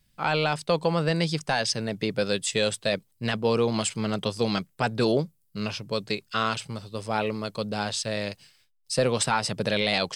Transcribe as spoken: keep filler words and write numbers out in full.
αλλά αυτό ακόμα δεν έχει φτάσει σε ένα επίπεδο έτσι ώστε να μπορούμε, ας πούμε, να το δούμε παντού. Να σου πω ότι ας πούμε θα το βάλουμε κοντά σε, σε εργοστάσια πετρελαίου,